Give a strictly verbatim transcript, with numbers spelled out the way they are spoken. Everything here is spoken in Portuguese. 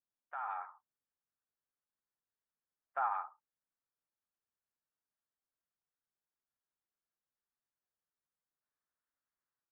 Tá, tá.